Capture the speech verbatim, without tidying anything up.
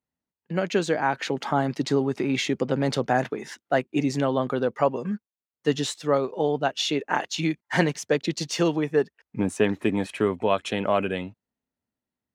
not just their actual time to deal with the issue, but the mental bandwidth. Like, it is no longer their problem. They just throw all that shit at you and expect you to deal with it. And the same thing is true of blockchain auditing.